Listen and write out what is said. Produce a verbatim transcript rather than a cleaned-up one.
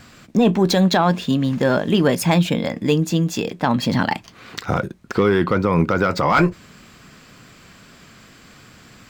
内部征召提名的立委参选人林金杰到我们线上来。好，各位观众大家早安。